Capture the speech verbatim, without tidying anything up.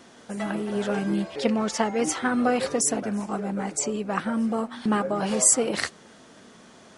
های ایرانی که مرتبط هم با اقتصاد مقاومتی و هم با مباحث اقتصاد